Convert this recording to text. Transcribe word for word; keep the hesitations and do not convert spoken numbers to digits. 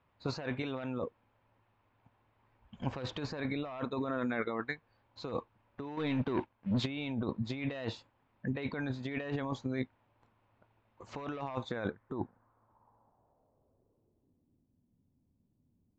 so circle వన్లో first సర్కిల్లో orthogonal అన్నాడు కాబట్టి so two into G into G dash అంటే ఇక్కడ నుంచి జీ డాష్ ఏమొస్తుంది, ఫోర్లో హాఫ్ చేయాలి టూ